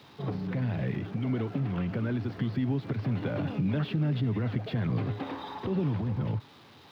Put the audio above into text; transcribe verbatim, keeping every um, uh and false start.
Sky, número uno en canales exclusivos, presenta National Geographic Channel. Todo lo bueno,